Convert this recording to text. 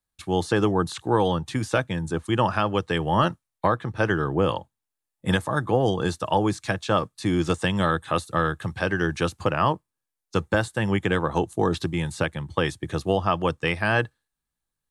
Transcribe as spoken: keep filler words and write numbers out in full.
will say the word squirrel in two seconds. If we don't have what they want, our competitor will. And if our goal is to always catch up to the thing our our competitor just put out, the best thing we could ever hope for is to be in second place, because we'll have what they had